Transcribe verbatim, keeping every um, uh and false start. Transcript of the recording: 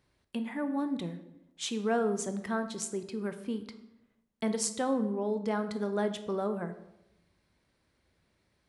In her wonder, she rose unconsciously to her feet, and a stone rolled down to the ledge below her.